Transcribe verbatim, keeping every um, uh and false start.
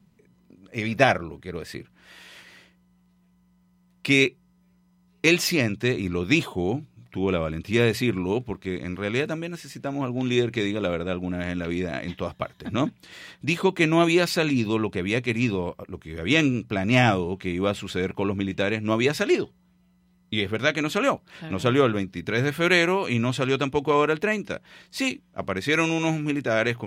evitarlo, quiero decir. Que él siente, y lo dijo, tuvo la valentía de decirlo, porque en realidad también necesitamos algún líder que diga la verdad alguna vez en la vida en todas partes, ¿no? Dijo que no había salido lo que había querido, lo que habían planeado que iba a suceder con los militares, no había salido. Y es verdad que no salió. Claro. No salió el veintitrés de febrero y no salió tampoco ahora el treinta. Sí, aparecieron unos militares con